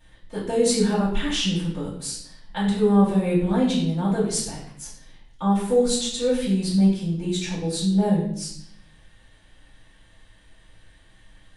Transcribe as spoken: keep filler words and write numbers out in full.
that those who have a passion for books and who are very obliging in other respects are forced to refuse making these troublesome loans.